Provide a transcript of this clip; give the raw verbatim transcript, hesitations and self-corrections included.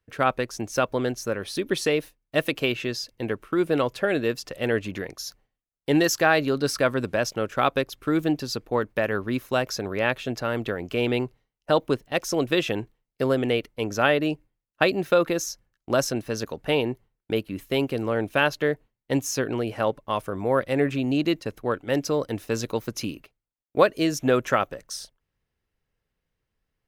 nootropics and supplements that are super safe, efficacious, and are proven alternatives to energy drinks. In this guide, you'll discover the best nootropics proven to support better reflex and reaction time during gaming, help with excellent vision, eliminate anxiety, heighten focus, lessen physical pain, make you think and learn faster, and certainly help offer more energy needed to thwart mental and physical fatigue. What is nootropics?